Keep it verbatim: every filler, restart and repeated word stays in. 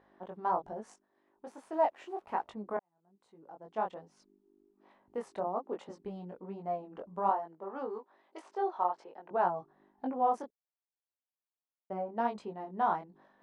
out of Malpas was the selection of Captain Graham and two other judges. This dog, which has been renamed Brian Boru, is still hearty and well, and was at nineteen oh nine